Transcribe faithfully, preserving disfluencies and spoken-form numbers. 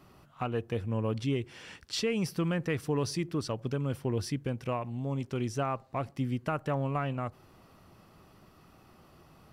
ale tehnologiei. Ce instrumente ai folosit tu sau putem noi folosi pentru a monitoriza activitatea online a